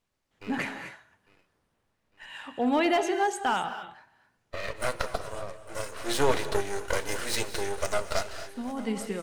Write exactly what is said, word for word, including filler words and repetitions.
なんか思い出しました。なんかこの不条理というか理不尽というかなんかそうですよ